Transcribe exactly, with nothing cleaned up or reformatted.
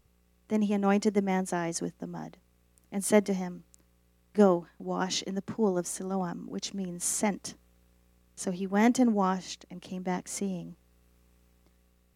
Then he anointed the man's eyes with the mud and said to him, "Go, wash in the pool of Siloam," which means sent. So he went and washed and came back seeing.